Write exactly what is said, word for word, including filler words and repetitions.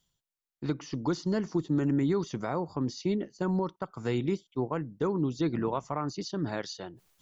Deg useggas n alef u tmenmiya u sebɛa u xemsin, tamurt taqbaylit tuɣal ddaw n uzaglu afransis amhersan.